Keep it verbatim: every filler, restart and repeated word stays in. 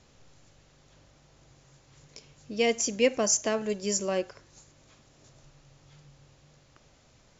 я тебе поставлю дизлайк